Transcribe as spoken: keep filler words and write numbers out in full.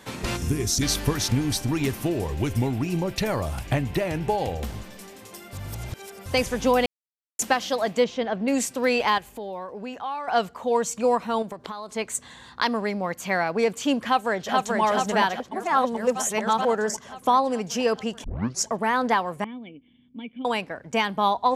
This is First News three at four with Marie Martera and Dan Ball. Thanks for joining. Special edition of News three at four. We are, of course, your home for politics. I'm Marie Mortera. We have team coverage, coverage of tomorrow's Nevada Nevada orders following the G O P around our valley. My co-anchor, Dan Ball.